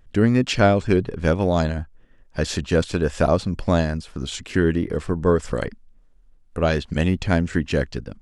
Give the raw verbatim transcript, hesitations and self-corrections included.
During the childhood of Evelina, I suggested a thousand plans for the security of her birthright, but I has many times rejected them.